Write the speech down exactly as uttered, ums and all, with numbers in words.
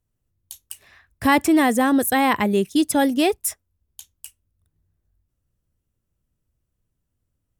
Ka tuna za mu tsaya a Lekki Toll Gate?